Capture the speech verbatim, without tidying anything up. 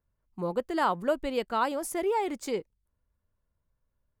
முகத்துல அவ்ளோ பெரிய காயம் சரியாயிருச்சு.